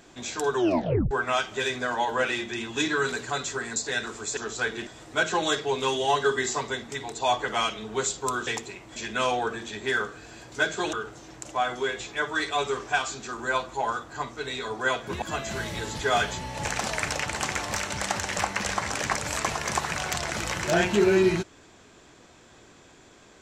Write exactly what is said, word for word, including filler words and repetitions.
In short order, we're not getting there already. The leader in the country in standard for safety. Metrolink will no longer be something people talk about in whispers. Safety. Did you know or did you hear? Metrolink, by which every other passenger rail car company or rail country is judged. Thank you, ladies.